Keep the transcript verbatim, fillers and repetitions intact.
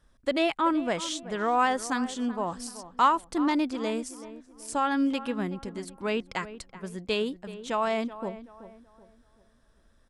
The day on which the royal sanction was, after many delays, solemnly given to this great act was a day of joy and hope.